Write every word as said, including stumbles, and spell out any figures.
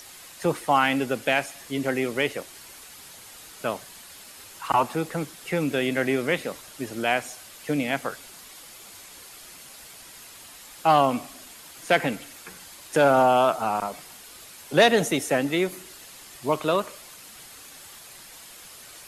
to find the best interleave ratio. So how to tune the interleave ratio with less tuning effort. Um, second, the uh, latency sensitive workload